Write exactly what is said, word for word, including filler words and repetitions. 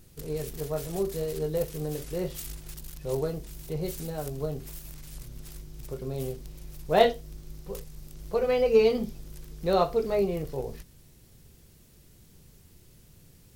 He had, they got him out, they, they left him in the place. So when they hit me and went, put him in. Well, put, put him in again. No, I put mine in first.